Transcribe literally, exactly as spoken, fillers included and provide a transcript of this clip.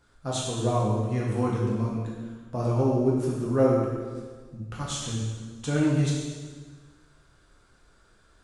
As for Raoul, he avoided the monk by the whole width of the road and passed him, turning his